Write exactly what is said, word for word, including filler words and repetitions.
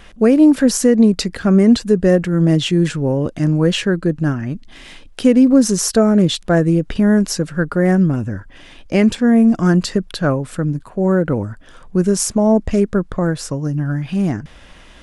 Waiting for Sydney to come into the bedroom as usual and wish her good night, Kitty was astonished by the appearance of her grandmother, entering on tiptoe from the corridor with a small paper parcel in her hand.